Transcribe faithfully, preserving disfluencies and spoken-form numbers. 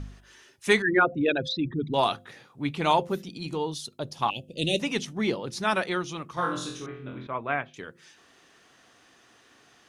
Figuring out the N F C, good luck. We can all put the Eagles atop, and I think it's real. It's not an Arizona Cardinals situation that we saw last year.